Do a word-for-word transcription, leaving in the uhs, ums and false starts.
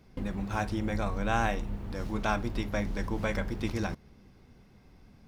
เดี๋ยวผมพาทีมไปก่อนก็ได้เดี๋ยวกูตามพี่ติ๊กไปเดี๋ยวกูไปกับพี่ติ๊กที่หลัง